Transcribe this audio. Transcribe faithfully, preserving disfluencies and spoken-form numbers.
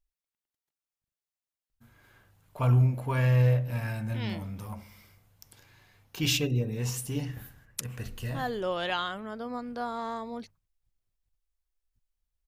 Qualunque eh, nel Mm. mondo. Chi sceglieresti e perché? Allora, è una domanda molto